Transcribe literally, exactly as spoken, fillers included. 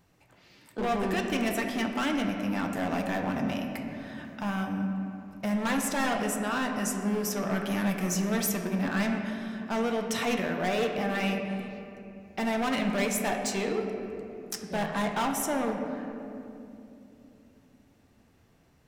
Well, the good thing is I can't find anything out there like I want to make. Um, and my style is not as loose or organic as yours, Sabrina. I'm a little tighter, right? And I and I want to embrace that too. But I also